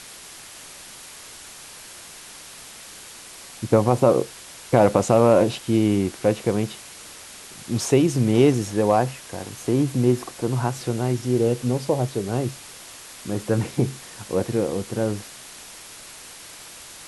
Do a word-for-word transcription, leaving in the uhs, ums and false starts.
Então eu passava, cara, eu passava acho que praticamente uns seis meses, eu acho, cara, uns seis meses escutando Racionais direto, não só Racionais, mas também outra, outras.